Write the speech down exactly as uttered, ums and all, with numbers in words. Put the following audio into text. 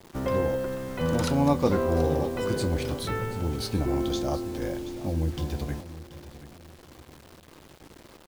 もうその中でこう靴も一つ僕好きなものとしてあって思い切って飛び込む。